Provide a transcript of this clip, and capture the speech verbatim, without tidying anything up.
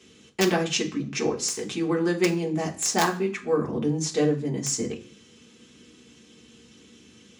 And I should rejoice that you were living in that savage world instead of in a city.